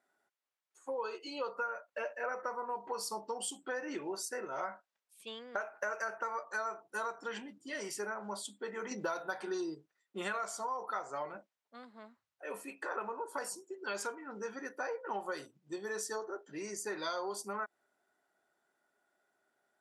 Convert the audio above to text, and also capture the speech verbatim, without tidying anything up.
Foi, e outra, ela estava numa posição tão superior, sei lá. Sim. Ela, ela, tava, ela, ela transmitia isso, era uma superioridade naquele, em relação ao casal, né? Uhum. Aí eu fiquei, caramba, não faz sentido não, essa menina não deveria estar aí não, velho. Deveria ser outra atriz, sei lá, ou senão...